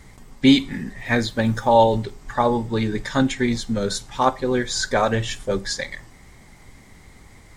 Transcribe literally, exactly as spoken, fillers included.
Beaton has been called probably the country's most popular Scottish folk singer.